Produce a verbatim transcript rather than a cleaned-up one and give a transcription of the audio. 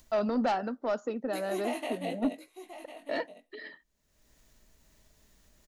Não, não dá, não posso entrar na Arlequina.